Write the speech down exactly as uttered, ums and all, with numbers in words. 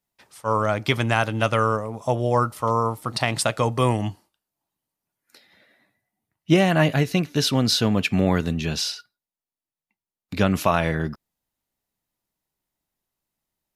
for uh, giving that another award for, for tanks that go boom. Yeah, and I, I think this one's so much more than just gunfire.